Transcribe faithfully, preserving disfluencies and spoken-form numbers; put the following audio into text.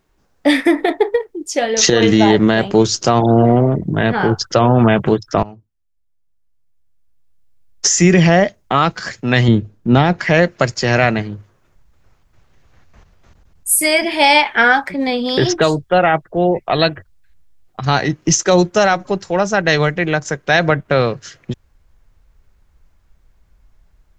चलो कोई चलिए बात मैं नहीं। पूछता हूँ मैं हाँ। पूछता हूँ मैं पूछता हूँ। सिर है, आंख नहीं, नाक है पर चेहरा नहीं। सिर है, आंख नहीं। इसका उत्तर आपको अलग, हाँ इ- इसका उत्तर आपको थोड़ा सा डाइवर्टेड लग सकता है, बट